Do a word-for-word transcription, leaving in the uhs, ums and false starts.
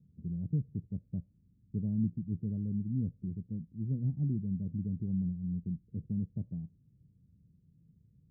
tulee keskuksessa, jota on nyt kun tälleen niin miettii, että se on ihan älytöntä, että miten tuommoinen on niin kuin, edes voinut tapahtua.